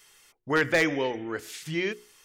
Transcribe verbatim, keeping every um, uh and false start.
where they will refute